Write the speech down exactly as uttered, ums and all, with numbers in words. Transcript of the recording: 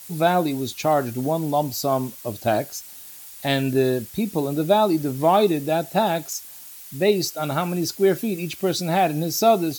valley was charged one lump sum of tax, and the people in the valley divided that tax based on how many square feet each person had in his sadis